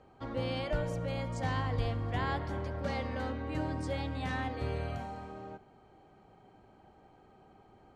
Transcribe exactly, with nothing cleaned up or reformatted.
Libero, speciale, fra tutti quello più geniale.